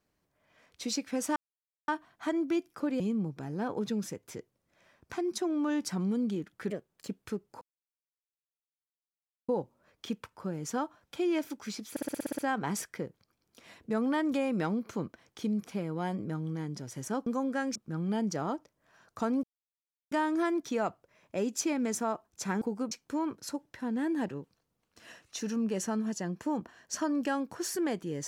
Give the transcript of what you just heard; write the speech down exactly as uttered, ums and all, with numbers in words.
주식회사 한빛코리아인 모발라 오 종 세트, 판촉물 전문 그릇 기프코, 기프코에서 케이에프 구십사 마스크, 명란계의 명품 김태환 명란젓에서 건강 명란젓, 건강한 기업 에이치엠에서 장고급 식품 속 편한 하루, 주름 개선 화장품 선경 코스메디에서